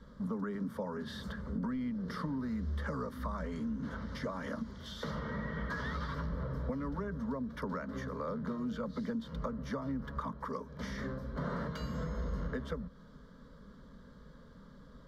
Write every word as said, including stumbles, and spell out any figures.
The rainforest breed truly terrifying giants. When a red-rumped tarantula goes up against a giant cockroach, it's a